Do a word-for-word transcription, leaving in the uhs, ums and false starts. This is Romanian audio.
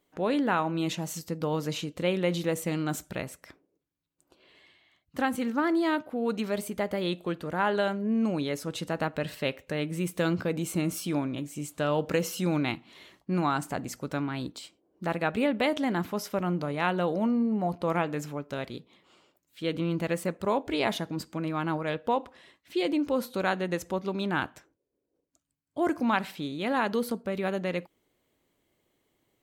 Apoi, la o mie șase sute douăzeci și trei, legile se înnăspresc. Transilvania, cu diversitatea ei culturală, nu e societatea perfectă, există încă disensiuni, există opresiune. Nu asta discutăm aici. Dar Gabriel Bethlen a fost fără îndoială un motor al dezvoltării. Fie din interese proprii, așa cum spune Ioan Aurel Pop, fie din postura de despot luminat. Oricum ar fi, el a adus o perioadă de recunoaștere